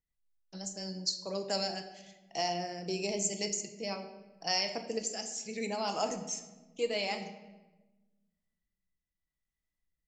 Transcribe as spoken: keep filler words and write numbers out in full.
مثلا شوكولاته بقى. آه بيجهز اللبس بتاعه. آه يحط لبس على السرير وينام على الارض كده يعني.